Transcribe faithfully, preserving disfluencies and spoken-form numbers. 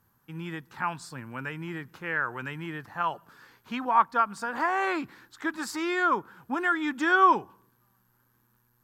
they needed counseling, when they needed care, when they needed help. He walked up and said, hey, it's good to see you. When are you due?